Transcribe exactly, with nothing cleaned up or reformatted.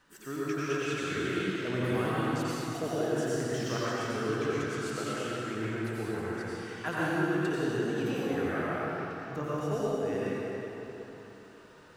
Through church history, and we find these pulpits and instructions in the churches, especially Freeman's orders. As we move into the medieval era, the pulpit